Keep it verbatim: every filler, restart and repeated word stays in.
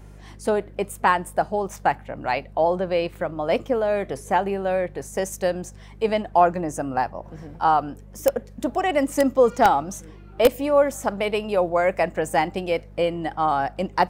So it, it spans the whole spectrum, right? All the way from molecular to cellular to systems, even organism level. Mm-hmm. um, so to put it in simple terms, if you're submitting your work and presenting it in, uh, in at